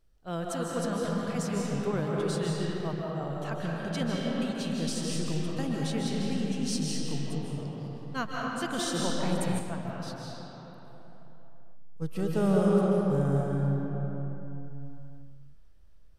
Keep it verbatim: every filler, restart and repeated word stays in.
呃，这个过程中可能开始有很多人就是呃呃，他可能不见得立即的失去工作，但有些人是立即失去工作。那这个时候该怎么办？我觉得，嗯。